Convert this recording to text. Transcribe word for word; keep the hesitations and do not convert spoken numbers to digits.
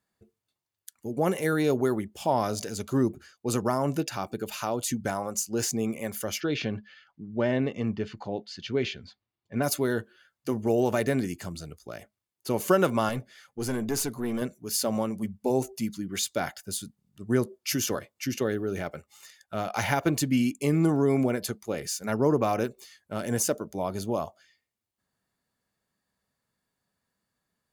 But one area where we paused as a group was around the topic of how to balance listening and frustration when in difficult situations. And that's where the role of identity comes into play. So a friend of mine was in a disagreement with someone we both deeply respect. This was the real true story. True story, it really happened. Uh, I happened to be in the room when it took place, and I wrote about it uh, in a separate blog as well.